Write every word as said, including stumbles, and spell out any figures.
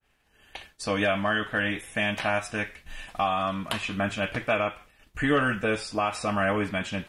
So yeah, Mario Kart eight, fantastic. Um, I should mention I picked that up, pre-ordered this last summer. I always mention it.